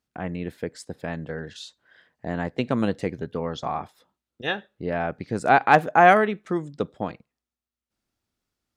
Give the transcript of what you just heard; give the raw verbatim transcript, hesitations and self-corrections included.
I need to fix the fenders, and I think I'm gonna take the doors off. Yeah. Yeah, because I I've I already proved the point.